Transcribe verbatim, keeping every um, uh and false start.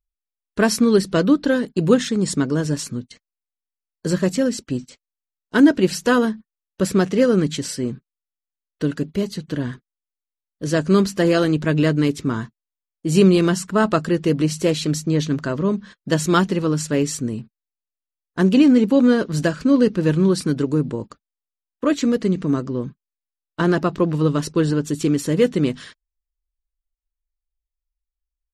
Проснулась под утро и больше не смогла заснуть. Захотелось пить. Она привстала, посмотрела на часы. Только пять утра. За окном стояла непроглядная тьма. Зимняя Москва, покрытая блестящим снежным ковром, досматривала свои сны. Ангелина Львовна вздохнула и повернулась на другой бок. Впрочем, это не помогло. Она попробовала воспользоваться теми советами,